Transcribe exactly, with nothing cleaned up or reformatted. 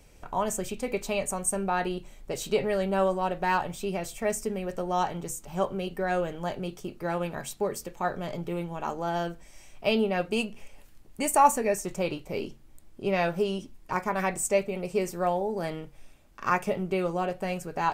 Honestly, she took a chance on somebody that she didn't really know a lot about, and she has trusted me with a lot and just helped me grow and let me keep growing our sports department and doing what I love. And, you know, big, this also goes to Teddy P. You know, he, I kind of had to step into his role, and I couldn't do a lot of things without